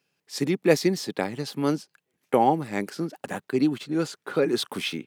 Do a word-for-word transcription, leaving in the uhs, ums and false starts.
"Sleep less" سٕنٛدِ سٹایلس منٛز Tom ہینک سٕنٛز اداکٲری وٕچھنۍ ٲس خٲلص خوشی۔